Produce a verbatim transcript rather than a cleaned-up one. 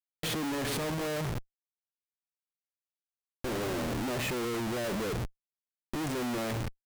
in there somewhere. I'm not sure where he's at, but he's in there.